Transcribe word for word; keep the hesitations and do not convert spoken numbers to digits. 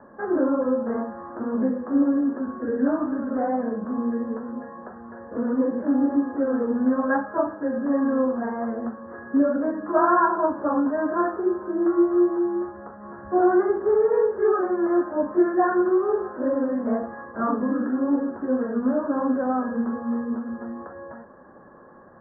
Destino tout le long de la vie. On écrit sur les murs la force de nos rêves, nos espoirs en forme de gratitude. On écrit sur les murs pour que l'amour se lève un beau jour sur le monde endormi.